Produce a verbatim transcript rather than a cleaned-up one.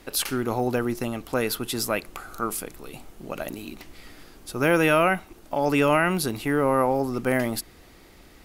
screw to hold everything in place, which is like perfectly what I need. So there they are, all the arms, and here are all of the bearings.